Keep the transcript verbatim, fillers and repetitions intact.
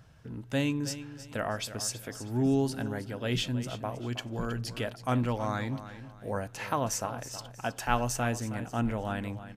things. There are specific rules and regulations about which words get underlined or italicized. Italicizing and underlining